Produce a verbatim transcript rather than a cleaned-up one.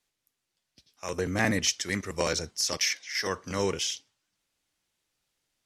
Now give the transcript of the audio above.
How they managed to improvise at such short notice.